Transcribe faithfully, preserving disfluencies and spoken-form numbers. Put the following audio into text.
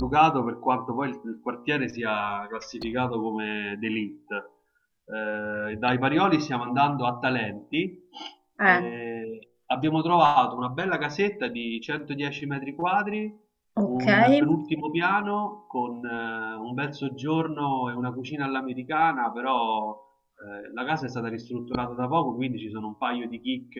Ducato, per quanto poi il quartiere sia classificato come d'élite. Eh, dai Parioli stiamo andando a Talenti. Eh. Eh, abbiamo trovato una bella casetta di centodieci metri quadri, ok, un penultimo piano con eh, un bel soggiorno e una cucina all'americana, però eh, la casa è stata ristrutturata da poco, quindi ci sono un paio di chicche